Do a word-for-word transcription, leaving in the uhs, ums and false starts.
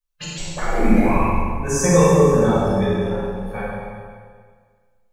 The single filter now is good enough.